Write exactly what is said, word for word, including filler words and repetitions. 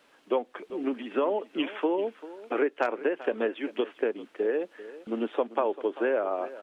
Donc, nous disons, il faut retarder ces mesures d'austérité. Nous ne sommes pas opposés à